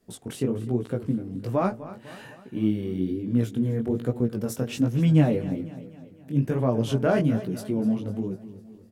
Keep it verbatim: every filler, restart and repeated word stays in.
курсировать будет как минимум два, и между ними будет какой-то достаточно вменяемый интервал ожидания, то есть его можно будет